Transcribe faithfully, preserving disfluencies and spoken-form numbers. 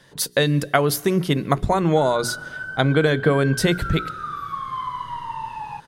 And I was thinking, my plan was, I'm going to go and take a pic...